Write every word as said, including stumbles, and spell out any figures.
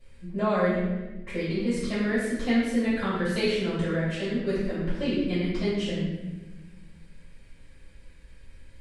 Nard, trading his timorous attempts in a conversational direction with complete inattention.